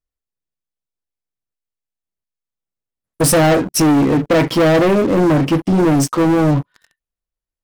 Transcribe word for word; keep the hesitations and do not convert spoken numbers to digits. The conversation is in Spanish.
O sea, sí, el traquear el, el marketing es como